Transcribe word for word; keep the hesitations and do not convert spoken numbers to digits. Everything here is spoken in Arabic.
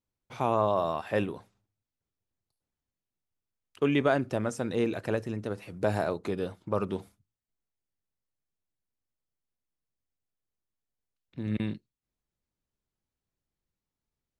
بصراحة حلوة. قول لي بقى انت مثلا ايه الاكلات اللي انت بتحبها او كده برضو. امم